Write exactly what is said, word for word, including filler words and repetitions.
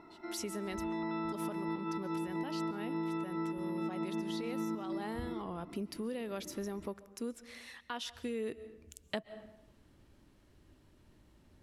precisamente pela forma como tu me apresentaste, não é? Portanto, vai desde o gesso, o alã, ou a pintura, gosto de fazer um pouco de tudo. Acho que a